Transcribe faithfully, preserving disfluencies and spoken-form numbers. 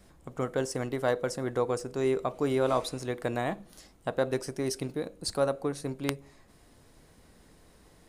अब total seventy five percent withdraw कर सकते हो। ये आपको ये वाला ऑप्शन सेलेक्ट करना है। यहाँ पे आप देख सकते हो स्क्रीन पे। उसके बाद आपको सिंपली